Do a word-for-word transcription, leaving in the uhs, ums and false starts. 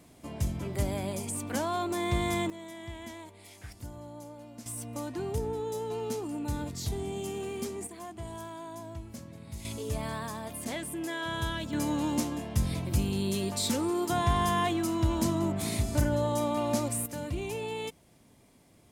Десь про мене хтось подумав чи згадав, я це знаю, відчуваю.